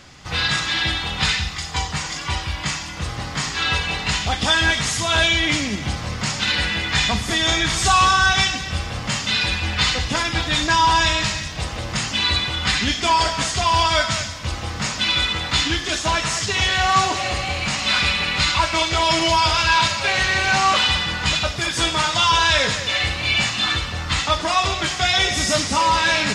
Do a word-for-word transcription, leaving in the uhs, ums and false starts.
I can't explain. I'm feeling inside. That can't be denied. You're dark as dark. You're just like steel. I don't know what I feel. This is my life. A problem we face is some time.